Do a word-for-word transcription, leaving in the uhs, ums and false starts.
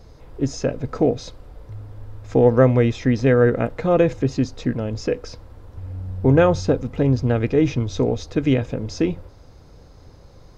is set the course. For runway three zero at Cardiff, this is two nine six. We'll now set the plane's navigation source to the F M C.